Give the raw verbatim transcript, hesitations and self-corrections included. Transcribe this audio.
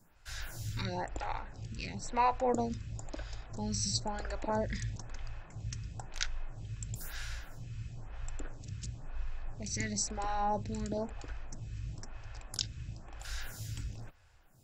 Alright, uh, yeah, small portal. Well, this is falling apart. I said a small portal.